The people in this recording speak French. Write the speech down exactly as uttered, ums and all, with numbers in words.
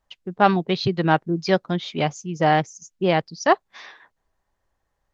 Je peux pas m'empêcher de m'applaudir quand je suis assise à assister à tout ça.